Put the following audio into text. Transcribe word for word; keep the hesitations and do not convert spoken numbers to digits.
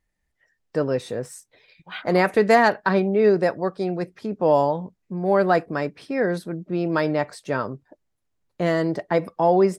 delicious. Wow. And after that, I knew that working with people more like my peers would be my next jump. And I've always